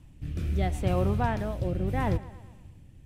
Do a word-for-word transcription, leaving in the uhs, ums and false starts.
ya sea urbano o rural.